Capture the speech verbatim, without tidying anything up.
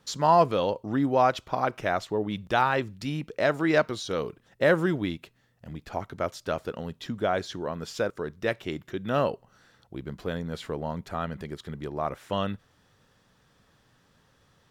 Smallville Rewatch Podcast, where we dive deep every episode, every week, and we talk about stuff that only two guys who were on the set for a decade could know. We've been planning this for a long time and think it's going to be a lot of fun.